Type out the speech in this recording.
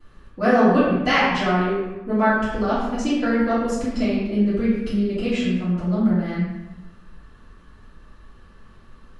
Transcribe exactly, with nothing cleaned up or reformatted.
Well, wouldn't that jar you?" remarked Bluff as he heard what was contained in the brief communication from the lumberman.